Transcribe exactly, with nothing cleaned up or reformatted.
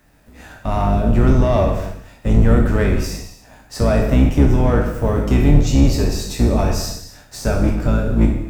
uh, your love and your grace. So I thank you, Lord, for giving Jesus to us so that we could, we